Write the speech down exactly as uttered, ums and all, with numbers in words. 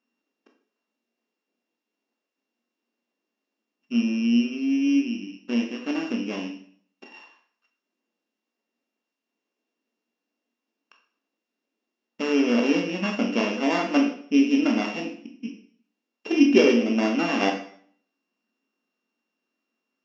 อืมเออก็ก็น่าสนใจเออเรื่องนี้น่าสนใจเพราะว่ามันมีหินออกมาแค่แค่นิดเดียวเองมันน้อยมากอะ